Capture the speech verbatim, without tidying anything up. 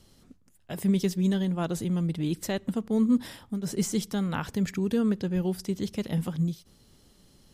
für mich als Wienerin war das immer mit Wegzeiten verbunden und das ist sich dann nach dem Studium mit der Berufstätigkeit einfach nicht